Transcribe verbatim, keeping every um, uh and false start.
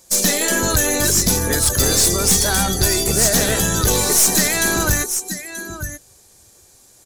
Still is. It's Christmas time, baby. It still is.